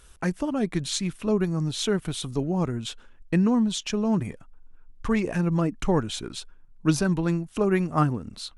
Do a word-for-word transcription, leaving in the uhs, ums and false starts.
I thought I could see floating on the surface of the waters enormous chelonia, pre-Adamite tortoises, resembling floating islands.